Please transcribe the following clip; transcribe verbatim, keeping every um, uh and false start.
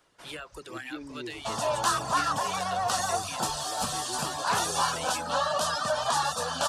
ये आपको दवाएं आपको बताइए ये